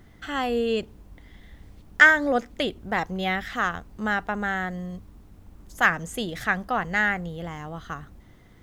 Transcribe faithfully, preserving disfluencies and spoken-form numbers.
ภัยอ้างรถติดแบบนี้ค่ะมาประมาณ สามสี่ ครั้งก่อนหน้านี้แล้วอะค่ะ